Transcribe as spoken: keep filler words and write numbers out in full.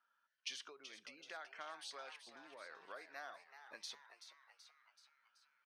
Just go to Indeed dot com slash Blue Wire right now and support.